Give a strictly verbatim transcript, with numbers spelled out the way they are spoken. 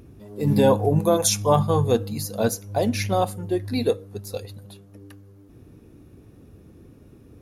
In der Umgangssprache wird dies als einschlafende Glieder bezeichnet.